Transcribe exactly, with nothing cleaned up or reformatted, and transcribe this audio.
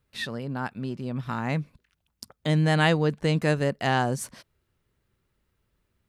actually, not medium high. And then I would think of it as